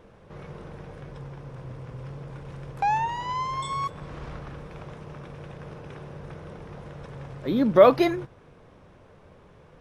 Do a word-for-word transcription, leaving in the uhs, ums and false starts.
Are you broken?